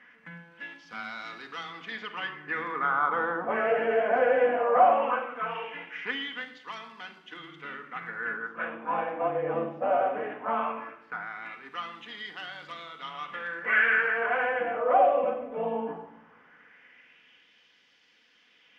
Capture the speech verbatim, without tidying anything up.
Sally Brown, she's a bright new ladder. Hey, hey, roll and go. She drinks rum and chews tobacco. Spend my money on Sally Brown. Sally Brown, she has a daughter. Hey, hey, roll and go.